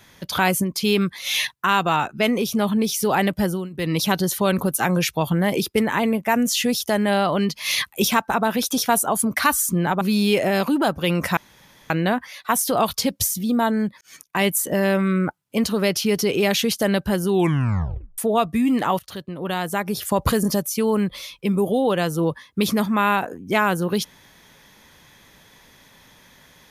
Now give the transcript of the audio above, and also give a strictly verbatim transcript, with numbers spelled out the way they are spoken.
dreißig Themen. Aber wenn ich noch nicht so eine Person bin, ich hatte es vorhin kurz angesprochen, ne? Ich bin eine ganz schüchterne und ich habe aber richtig was auf dem Kasten, aber wie äh, rüberbringen kann. Ne? Hast du auch Tipps, wie man als ähm, introvertierte, eher schüchterne Person vor Bühnenauftritten oder sage ich vor Präsentationen im Büro oder so, mich nochmal, ja, so richtig